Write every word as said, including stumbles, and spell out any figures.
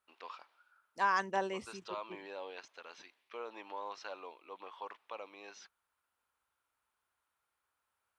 antoja. Ándale, sí, Entonces, toda mi porque vida voy a estar así, pero ni modo, o sea, lo lo mejor para mí es